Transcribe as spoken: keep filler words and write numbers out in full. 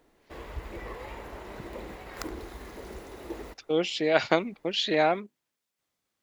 خش يا عم، خش يا عم.